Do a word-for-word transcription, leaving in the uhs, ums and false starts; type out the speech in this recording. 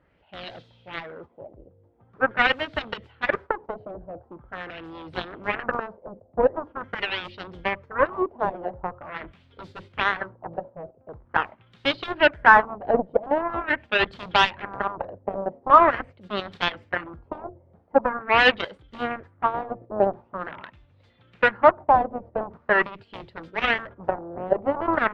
can acquire for you. Regardless of the type of fishing hooks you plan on using, one of the most important considerations before you turn the hook on is the size of the hook itself. Fishing hook sizes are generally referred to by a number, from the smallest being size thirty-two to the largest being size nineteen. For hook sizes from thirty-two to one, the larger the number,